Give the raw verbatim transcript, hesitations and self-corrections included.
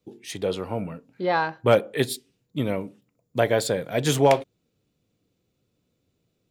she does her homework. Yeah. But it's, you know, like I said, I just walk